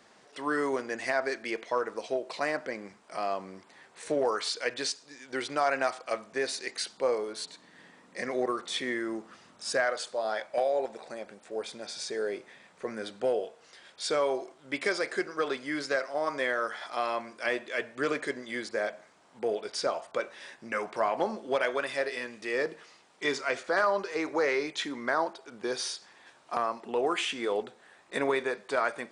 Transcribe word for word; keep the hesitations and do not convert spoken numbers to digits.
through and then have it be a part of the whole clamping um, force. I just, there's not enough of this exposed in order to satisfy all of the clamping force necessary from this bolt. So because I couldn't really use that on there, um, I, I really couldn't use that bolt itself, but no problem. What I went ahead and did is I found a way to mount this um, lower shield in a way that uh, I think